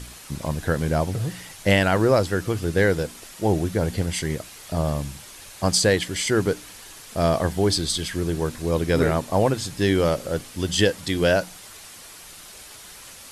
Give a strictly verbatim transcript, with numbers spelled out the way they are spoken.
on the Current Mood album. Uh-huh. And I realized very quickly there that, whoa, we've got a chemistry um, on stage for sure, but uh, our voices just really worked well together. Right. I, I wanted to do a, a legit duet